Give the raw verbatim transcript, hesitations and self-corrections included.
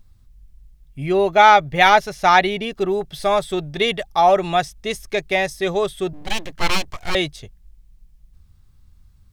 योगाभ्यास शारीरिक रूपसँ सुदृढ़ आओर मस्तिष्ककेँ सेहो सुदृढ़ करैत अछि।